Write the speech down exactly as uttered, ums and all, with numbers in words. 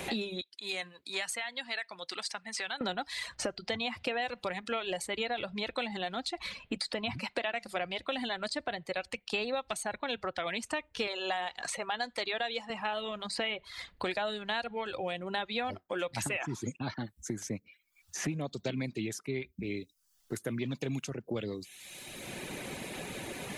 Y, y, en, y hace años era como tú lo estás mencionando, ¿no? O sea, tú tenías que ver, por ejemplo, la serie era los miércoles en la noche y tú tenías que esperar a que fuera miércoles en la noche para enterarte qué iba a pasar con el protagonista que la semana anterior habías dejado, no sé, colgado de un árbol o en un avión o lo que sea. Sí, sí, ajá, sí, sí. Sí, no, totalmente. Y es que, eh, pues también me trae muchos recuerdos.